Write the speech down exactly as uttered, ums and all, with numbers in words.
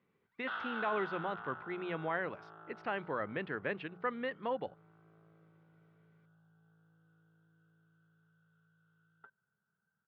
fifteen dollars a month for premium wireless. It's time for a Mintervention from Mint Mobile.